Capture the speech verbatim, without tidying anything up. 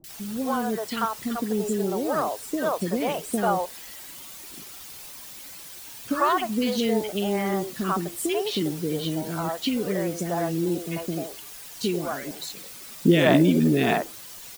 one of the top companies in the world still today. So product vision and compensation vision are two areas that are unique, I think, to our industry. Yeah, and even that